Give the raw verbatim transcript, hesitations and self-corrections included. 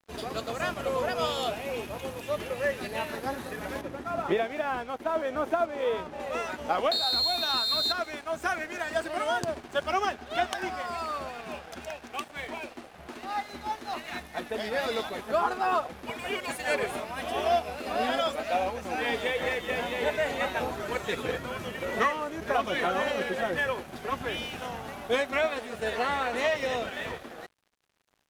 ¡Lo cobramos, lo cobramos! ¡Vamos nosotros, eh! Mira, mira, no sabe, no sabe. La abuela, la abuela, no sabe, no sabe. Mira, ya se paró mal. Se paró mal. ¿Qué te dije? Ahí está el video, loco. ¡Gordo! Uno y uno, señores. Cada uno. No, ni un trapo. Cada uno, tú sabes. Profe. Profe, si se raban ellos.